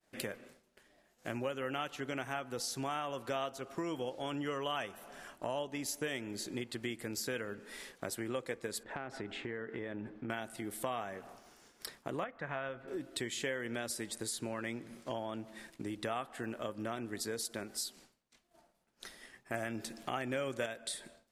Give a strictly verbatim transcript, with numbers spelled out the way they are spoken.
it. And whether or not you're going to have the smile of God's approval on your life. All these things need to be considered as we look at this passage here in Matthew five. I'd like to have to share a message this morning on the doctrine of non-resistance. And I know that